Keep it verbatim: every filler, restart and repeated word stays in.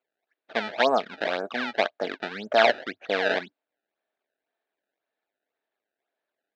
盡可能在工作地點交接啫